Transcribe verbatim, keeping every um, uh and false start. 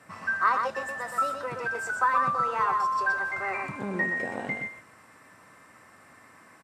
I guess the secret is finally out, Jennifer. Oh my god.